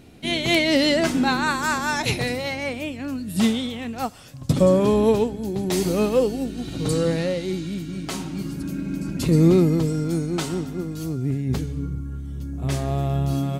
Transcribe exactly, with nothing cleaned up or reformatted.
If my hands in a total praise to you. Uh,